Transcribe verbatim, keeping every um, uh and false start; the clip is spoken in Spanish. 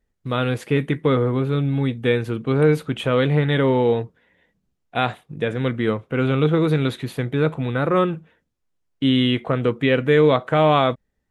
Mano, es que ese tipo de juegos son muy densos. ¿Vos has escuchado el género? Ah, ya se me olvidó. Pero son los juegos en los que usted empieza como una run y cuando pierde o acaba